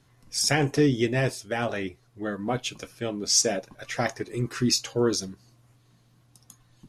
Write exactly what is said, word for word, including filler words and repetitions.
Santa Ynez Valley, where much of the film was set, attracted increased tourism.